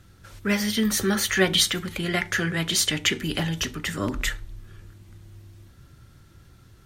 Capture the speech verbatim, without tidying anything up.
Residents must register with the electoral register to be eligible to vote.